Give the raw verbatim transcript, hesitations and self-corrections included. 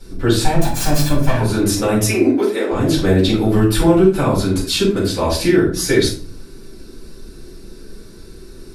percent since two thousand nineteen, with airlines managing over two hundred thousand shipments last year, says